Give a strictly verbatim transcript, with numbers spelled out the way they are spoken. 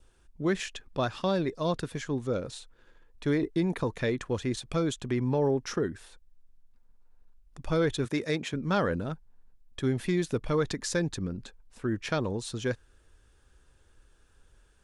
wished by highly artificial verse to inculcate what he supposed to be moral truth. The poet of the Ancient Mariner, to infuse the poetic sentiment through channels suggest